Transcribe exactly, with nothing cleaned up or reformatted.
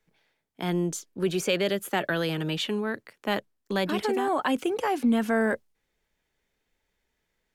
And would you say that it's that early animation work that led you to that? I don't know. I think I've never